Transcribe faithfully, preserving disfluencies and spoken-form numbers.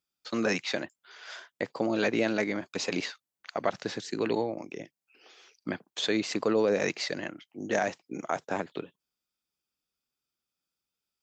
son de adicciones. Es como el área en la que me especializo. Aparte de ser psicólogo, como que me, soy psicólogo de adicciones ya a estas alturas.